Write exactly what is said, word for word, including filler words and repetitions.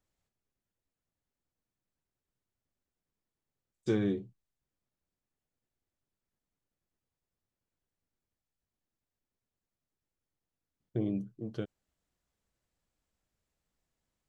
Sei. Sim, entendo.